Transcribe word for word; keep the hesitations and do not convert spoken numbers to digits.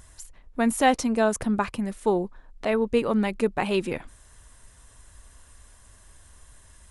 When certain girls come back in the fall, they will be on their good behaviour.